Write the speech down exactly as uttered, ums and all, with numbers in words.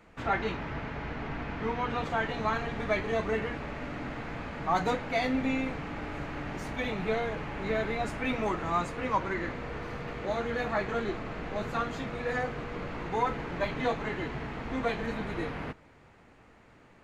Starting. Two modes of starting. One will be battery operated. Other can be spring. Here we are having a spring mode, uh, spring operated. Or you will have hydraulic. Or some ship will have both battery operated. Two batteries will be there.